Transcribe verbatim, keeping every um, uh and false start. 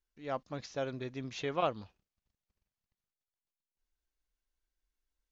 yapmak isterdim dediğim bir şey var mı?